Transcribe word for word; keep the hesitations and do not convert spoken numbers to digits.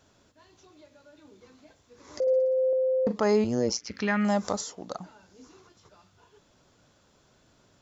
появилась стеклянная посуда